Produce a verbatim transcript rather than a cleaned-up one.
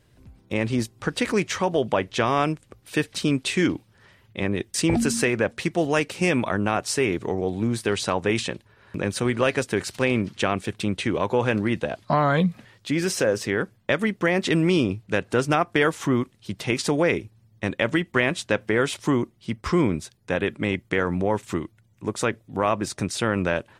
And he's particularly troubled by John fifteen two. And it seems to say that people like him are not saved or will lose their salvation. And so he'd like us to explain John fifteen two. I'll go ahead and read that. All right. Jesus says here, "Every branch in me that does not bear fruit, he takes away. And every branch that bears fruit, he prunes, that it may bear more fruit." Looks like Rob is concerned that